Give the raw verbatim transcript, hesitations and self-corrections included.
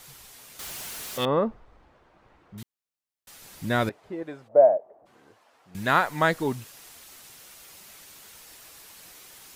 Uh? Now the kid is back. Not Michael